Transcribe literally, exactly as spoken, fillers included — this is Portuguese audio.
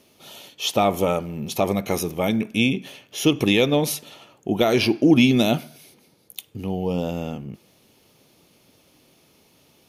Estava, estava na casa de banho e, surpreendam-se, o gajo urina no... Uh,